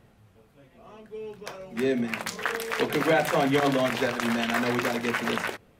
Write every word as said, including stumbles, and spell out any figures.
Yeah, man. Well, congrats on your longevity, man. I know we got to get to this.